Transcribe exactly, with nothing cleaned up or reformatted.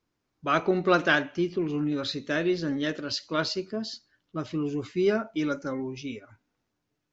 Va completar títols universitaris en lletres clàssiques, la filosofia i la teologia.